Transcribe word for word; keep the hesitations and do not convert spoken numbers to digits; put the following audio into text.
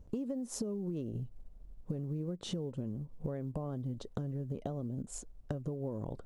Even so we, when we were children, were in bondage under the elements of the world.